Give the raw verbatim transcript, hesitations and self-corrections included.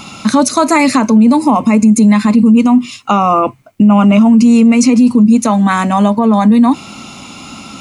เข้า เข้าใจค่ะ ตรงนี้ต้องขออภัยจริง ๆ นะคะ ที่คุณพี่ต้อง เอ่อ นอนในห้องที่ไม่ใช่ที่คุณพี่จองมาเนาะ แล้วก็ร้อนด้วยเนาะ